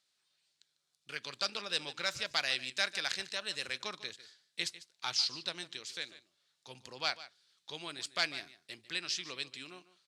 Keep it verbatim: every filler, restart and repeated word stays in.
recortando la democracia para evitar que la gente hable de recortes. Es absolutamente obsceno comprobar cómo en España, en pleno siglo veintiuno,